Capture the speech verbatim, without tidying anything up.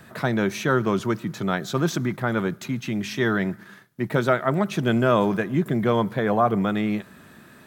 kind of share those with you tonight. So this would be kind of a teaching, sharing, because I, I want you to know that you can go and pay a lot of money